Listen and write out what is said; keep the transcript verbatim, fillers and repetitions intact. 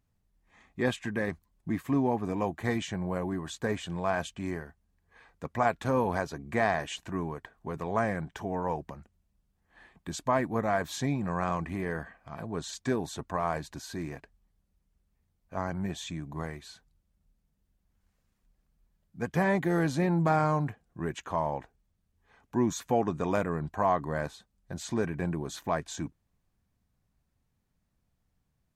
Yesterday, we flew over the location where we were stationed last year. The plateau has a gash through it where the land tore open. Despite what I've seen around here, I was still surprised to see it. I miss you, Grace. The tanker is inbound, Rich called. Bruce folded the letter in progress and slid it into his flight suit.